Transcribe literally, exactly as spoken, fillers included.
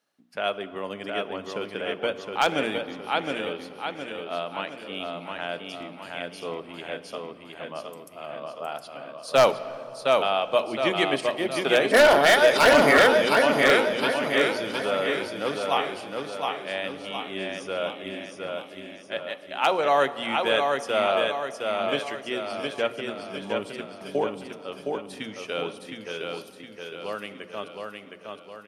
Sadly, we're only going to get one show today, but I'm going to do I'm going to I'm going to uh, Mike King had to cancel. He had so he had up uh, last minute. So so uh, but we do get Mister Gibbs today. Yeah, I'm here. I'm here. Mister Gibbs is no slack, no slack, and he is is I would argue that Mister Gibbs is definitely the most important of two shows because learning the learning the learning.